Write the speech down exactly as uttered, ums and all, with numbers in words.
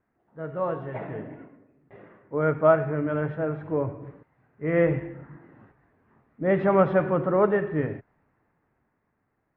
da dođete u eparhiju Mileševsku i mi ćemo se potruditi